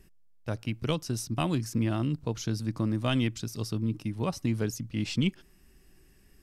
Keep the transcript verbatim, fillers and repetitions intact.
Taki proces małych zmian poprzez wykonywanie przez osobniki własnej wersji pieśni